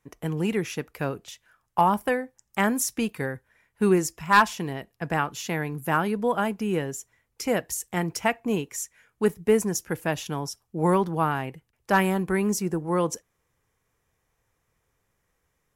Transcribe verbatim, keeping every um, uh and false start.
and leadership coach, author, and speaker who is passionate about sharing valuable ideas, tips, and techniques with business professionals worldwide. Diane brings you the world's